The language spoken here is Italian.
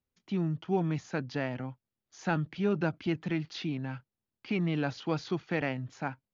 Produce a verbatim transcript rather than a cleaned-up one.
un tuo messaggero, San Pio da Pietrelcina, che nella sua sofferenza